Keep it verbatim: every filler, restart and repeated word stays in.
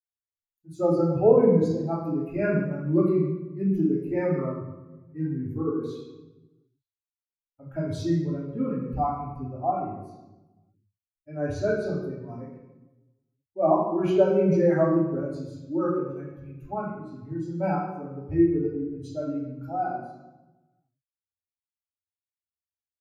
And so as I'm holding this thing up to the camera, I'm looking into the camera in reverse. I'm kind of seeing what I'm doing and talking to the audience. And I said something like, well, we're studying J. Harley Brett's work in the nineteen twenties, and here's a map from the paper that we've been studying in class.